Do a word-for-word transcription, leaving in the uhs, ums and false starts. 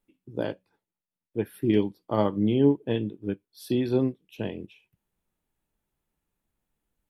that the fields are new and the seasons change.